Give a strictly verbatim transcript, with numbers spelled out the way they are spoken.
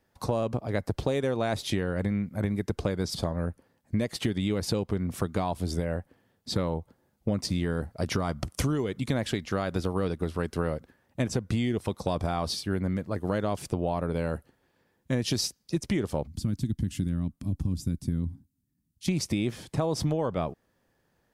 club. I got to play there last year. I didn't I didn't get to play this summer. Next year, the U S Open for golf is there. So once a year, I drive through it. You can actually drive. There's a road that goes right through it. And it's a beautiful clubhouse. You're in the mid, like right off the water there. And it's just, it's beautiful. So I took a picture there. I'll, I'll post that too. Gee, Steve, tell us more about